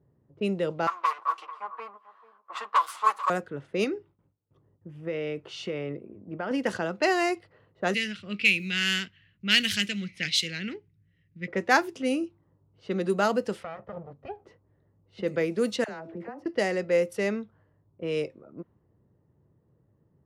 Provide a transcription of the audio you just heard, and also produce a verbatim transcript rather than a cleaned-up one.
טינדר, במבל, אוקיי קיופיד, פשוט טרפו את כל הקלפים, וכשדיברתי איתך על הפרק, שאלתי לך, אוקיי, מה, מה הנחת המוצא שלנו? וכתבת לי שמדובר בתופעה תרבותית, שבעידוד של האפליקציות האלה בעצם,